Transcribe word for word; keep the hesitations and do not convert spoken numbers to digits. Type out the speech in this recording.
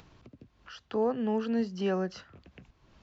что нужно сделать